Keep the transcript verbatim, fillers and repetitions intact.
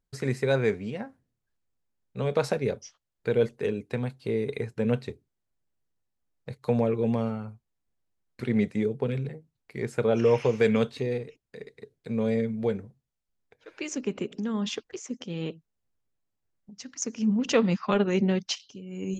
Si lo hiciera de día, no me pasaría. Pero el, el tema es que es de noche. Es como algo más primitivo ponerle, que cerrar los ojos de noche eh, no es bueno. Yo pienso que te, no, yo pienso que, yo pienso que es mucho mejor de noche que de